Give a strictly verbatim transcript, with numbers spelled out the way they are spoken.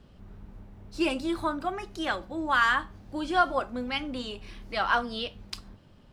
เขียนกี่คนก็ไม่เกี่ยวปะวะกูเชื่อบทมึงแม่งดีเดี๋ยวเอางี้